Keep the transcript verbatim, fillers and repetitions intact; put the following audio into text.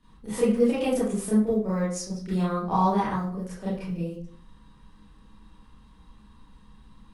The significance of the simple words was beyond all that eloquence could convey.